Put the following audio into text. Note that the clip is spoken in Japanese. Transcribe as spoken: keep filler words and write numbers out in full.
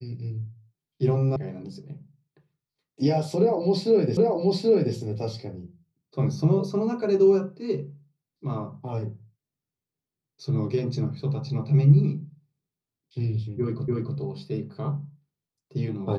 うんうん。いろんななんですよね。いや、それは面白いです。それは面白いですね、確かに。そうです。そのその中でどうやって、まあ、はい。その現地の人たちのために、うんうん。良いこ良いことをしていくかっていうのが